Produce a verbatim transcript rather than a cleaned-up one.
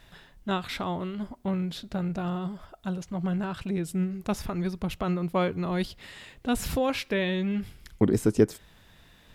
nachschauen und dann da alles nochmal nachlesen. Das fanden wir super spannend und wollten euch das vorstellen. Und ist das jetzt